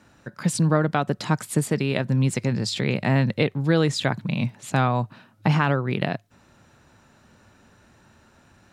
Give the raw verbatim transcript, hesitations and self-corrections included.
Kristen wrote about the toxicity of the music industry, and it really struck me. So I had her read it.